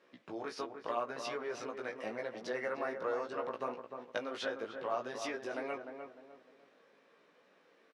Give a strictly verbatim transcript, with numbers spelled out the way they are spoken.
tourism പ്രാദേശിക വികസനത്തിന് എങ്ങനെ വിജയകരമായി പ്രയോജനപ്പെടുത്താം എന്ന വിഷയത്തിൽ പ്രാദേശിക ജനങ്ങൾ